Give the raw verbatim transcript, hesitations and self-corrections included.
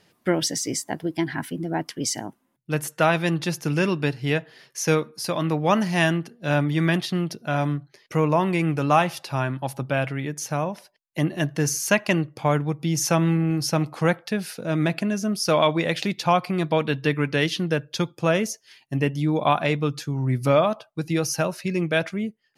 processes that we can have in the battery cell. Let's dive in just a little bit here. So, so on the one hand, um, you mentioned um, prolonging the lifetime of the battery itself. And, and the second part would be some some corrective uh, mechanisms. So are we actually talking about a degradation that took place and that you are able to revert with your self-healing battery?